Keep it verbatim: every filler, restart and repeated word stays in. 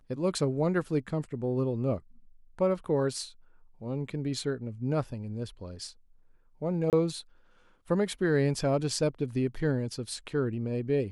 It looks a wonderfully comfortable little nook, but of course, one can be certain of nothing in this place. One knows from experience how deceptive the appearance of security may be.